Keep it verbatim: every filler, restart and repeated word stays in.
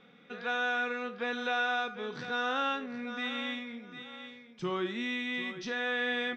غرق لبخندی تویی که